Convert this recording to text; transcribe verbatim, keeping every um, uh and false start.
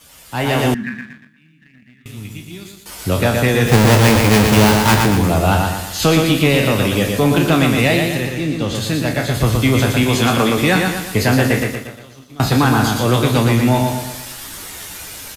haya un... lo que hace descender la incidencia acumulada. Soy Quique Rodríguez. Concretamente, hay trescientos sesenta casos positivos activos en la provincia que se han detectado en las últimas semanas, o lo que es lo mismo,